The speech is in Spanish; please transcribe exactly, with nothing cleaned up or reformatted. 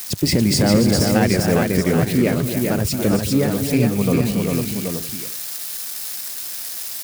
especializado en las áreas de bacteriología, parasitología e inmunología.